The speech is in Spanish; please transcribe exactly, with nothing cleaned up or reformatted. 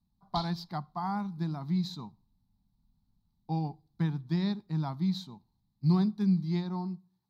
para escapar del aviso o perder el aviso, no entendieron